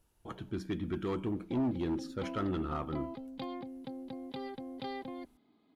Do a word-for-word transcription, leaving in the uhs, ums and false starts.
Bis wir die Bedeutung Indiens verstanden haben.